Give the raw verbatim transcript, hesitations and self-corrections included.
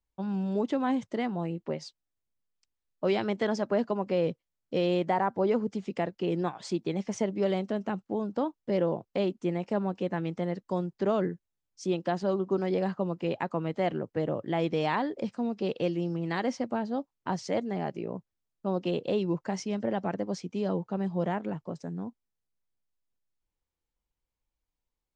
mucho más extremos y pues obviamente no se puede como que eh, dar apoyo, justificar que no, sí tienes que ser violento en tal punto, pero hey, tienes que como que también tener control si en caso de alguno llegas como que a cometerlo, pero la ideal es como que eliminar ese paso a ser negativo, como que hey, busca siempre la parte positiva, busca mejorar las cosas, ¿no?